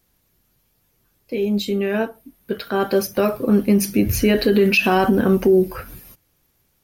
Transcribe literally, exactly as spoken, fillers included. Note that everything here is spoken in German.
Der Ingenieur betrat das Dock und inspizierte den Schaden am Bug.